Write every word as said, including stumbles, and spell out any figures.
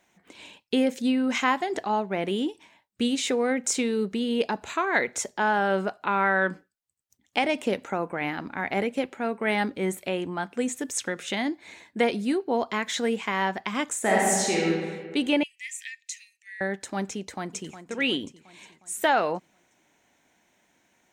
If you haven't already, be sure to be a part of our etiquette program. Our etiquette program is a monthly subscription that you will actually have access to beginning this October twenty twenty-three. So